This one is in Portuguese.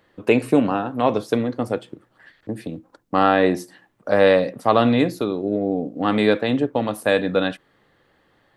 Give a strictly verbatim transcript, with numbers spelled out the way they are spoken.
tem que filmar. Nossa, deve ser muito cansativo. Enfim, mas é, falando nisso, o, um amigo até indicou uma série da Netflix